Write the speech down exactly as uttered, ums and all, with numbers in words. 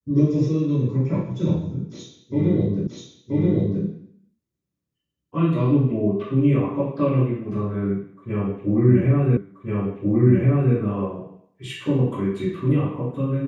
블로그 쓰는 돈은 그렇게 아깝진 않거든. 너는 어때? 음, 너는 어때? 아니, 나도 뭐 돈이 아깝다라기보다는 그냥 뭘 해야 돼, 그냥 뭘 해야 되나 싶어서 그랬지. 돈이 아깝다는